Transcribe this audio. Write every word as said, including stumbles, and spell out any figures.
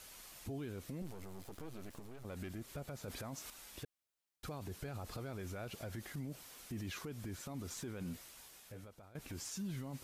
Pour y répondre, je vous propose de découvrir la B D Papa Sapiens, qui raconte l'histoire des pères à travers les âges avec humour et les chouettes dessins de Sévanie. Elle va paraître le six juin